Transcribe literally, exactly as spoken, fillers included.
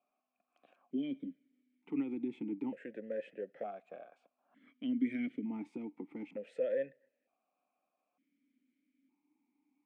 Welcome to another edition of Don't Shoot the Messenger podcast. On behalf of myself, Professional Sutton,